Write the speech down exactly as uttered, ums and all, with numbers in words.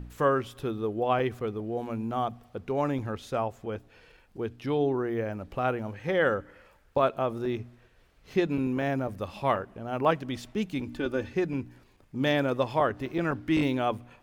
refers to the wife or the woman not adorning herself with, with jewelry and a plaiting of hair, but of the hidden man of the heart. And I'd like to be speaking to the hidden man of the heart, the inner being of,